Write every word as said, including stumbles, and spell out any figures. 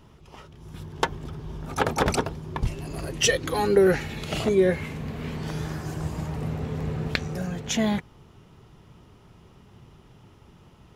And I'm gonna check under here. I'm gonna check.